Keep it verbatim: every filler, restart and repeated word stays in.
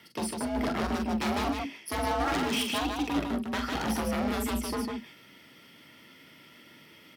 Das ist aber die Dauer, sondern eine stetige und wache Auseinandersetzung